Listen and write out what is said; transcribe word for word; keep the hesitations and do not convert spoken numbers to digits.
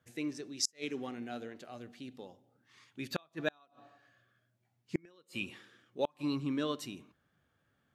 things that we say to one another and to other people. We've talked about humility, walking in humility.